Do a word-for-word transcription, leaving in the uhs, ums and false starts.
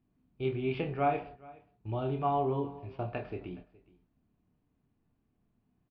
Aviation Drive Merlimau Road and Suntec City